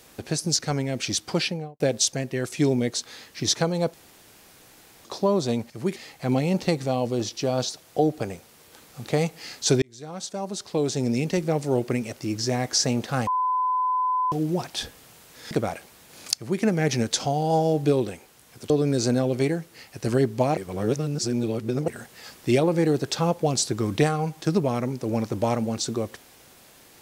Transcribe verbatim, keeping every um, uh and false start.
The piston's coming up, she's pushing out that spent air fuel mix, she's coming up, closing, if we, and my intake valve is just opening, okay? So the exhaust valve is closing and the intake valve are opening at the exact same time. So what? Think about it. If we can imagine a tall building, at the building there's an elevator, at the very bottom of the elevator, the elevator at the top wants to go down to the bottom, the one at the bottom wants to go up to